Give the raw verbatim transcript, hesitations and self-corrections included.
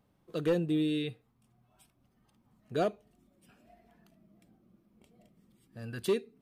again the gap and that's it.